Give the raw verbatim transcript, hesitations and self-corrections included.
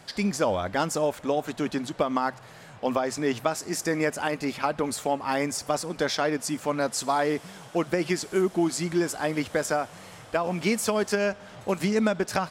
stinksauer. Ganz oft laufe ich durch den Supermarkt und weiß nicht, was ist denn jetzt eigentlich Haltungsform eins, was unterscheidet sie von der zwei und welches Ökosiegel ist eigentlich besser. Darum geht es heute und wie immer betrachten